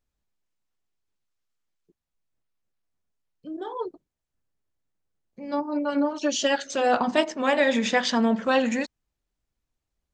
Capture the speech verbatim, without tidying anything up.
Non, non, non, non, je cherche. euh, en fait, moi, là, je cherche un emploi juste.